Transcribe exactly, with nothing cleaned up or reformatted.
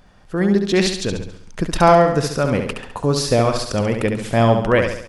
For indigestion, catarrh of the stomach, cause sour stomach and foul breath.